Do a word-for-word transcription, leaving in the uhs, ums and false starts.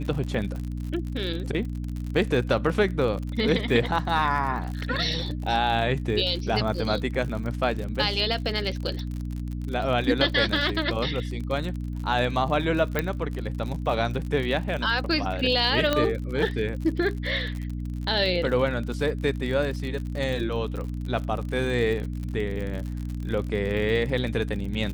quinientos ochenta. Uh-huh. ¿Sí? ¿Viste? Está perfecto. ¿Viste? ah, ¿viste? Bien, las matemáticas pudo. No me fallan. ¿Ves? Valió la pena la escuela. La, valió la pena, sí, todos los cinco años. Además valió la pena porque le estamos pagando este viaje a nuestro Ah, pues padre. Claro. ¿Viste? ¿Viste? A ver. Pero bueno, entonces te, te iba a decir eh, lo otro, la parte de, de lo que es el entretenimiento.